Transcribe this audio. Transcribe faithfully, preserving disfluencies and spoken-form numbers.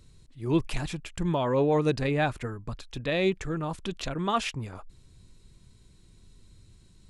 You'll catch it tomorrow or the day after, but today turn off to Chermashnya.